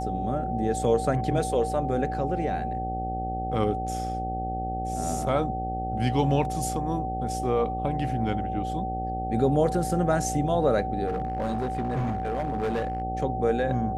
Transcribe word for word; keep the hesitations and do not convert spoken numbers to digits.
mı diye sorsan, kime sorsan böyle kalır yani. Evet. Ha. Sen Viggo Mortensen'ın mesela hangi filmlerini biliyorsun? Viggo Mortensen'ı ben sima olarak biliyorum. Oynadığı filmleri hmm. bilmiyorum ama böyle çok böyle hmm.